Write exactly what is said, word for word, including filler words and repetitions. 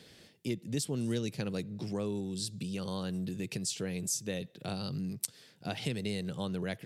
it this one really kind of like grows beyond the constraints that um, uh, Hem It In on the record